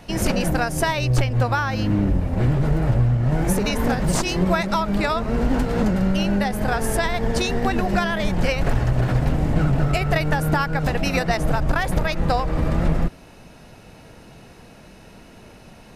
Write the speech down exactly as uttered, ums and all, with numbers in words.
In sinistra sei, cento vai, sinistra cinque, occhio, in destra sei, cinque, lunga la rete e trenta stacca per bivio destra, tre stretto.